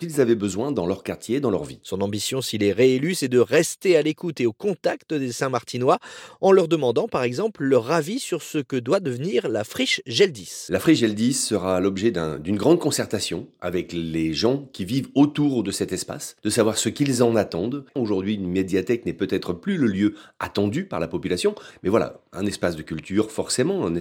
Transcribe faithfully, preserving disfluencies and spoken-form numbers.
qu'ils avaient besoin dans leur quartier, dans leur vie. Son ambition, s'il est réélu, c'est de rester à l'écoute et au contact des Saint-Martinois, en leur demandant par exemple leur avis sur ce que doit devenir la friche Geldis. La friche Geldis sera l'objet d'un, d'une grande concertation avec les gens qui vivent autour de cet espace, de savoir ce qu'ils en attendent. Aujourd'hui, une médiathèque n'est peut-être plus le lieu attendu par la population, mais voilà, un espace de culture, forcément, un